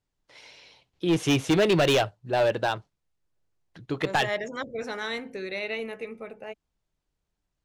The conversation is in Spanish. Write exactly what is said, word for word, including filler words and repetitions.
Y sí, sí me animaría, la verdad. ¿Tú, tú qué O sea, tal? eres una persona aventurera y no te importa.